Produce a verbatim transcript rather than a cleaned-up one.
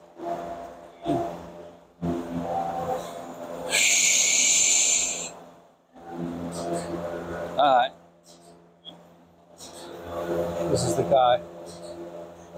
Alright. This is the guy.